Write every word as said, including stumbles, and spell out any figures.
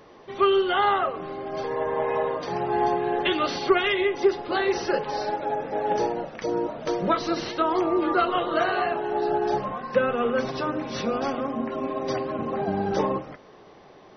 For love in the strangest places was a stone that I left, that I left unturned.